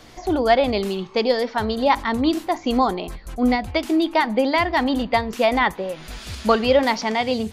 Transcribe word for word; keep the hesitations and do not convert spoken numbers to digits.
su lugar en el Ministerio de Familia a Mirta Simone, una técnica de larga militancia en A T E. Volvieron a allanar el